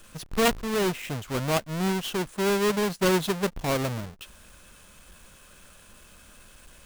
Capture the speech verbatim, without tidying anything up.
His preparations were not near so forward as those of the Parliament.